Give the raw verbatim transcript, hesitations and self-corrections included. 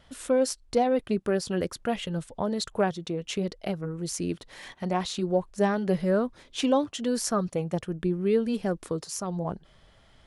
the first directly personal expression of honest gratitude she had ever received, and as she walked down the hill, she longed to do something that would be really helpful to someone.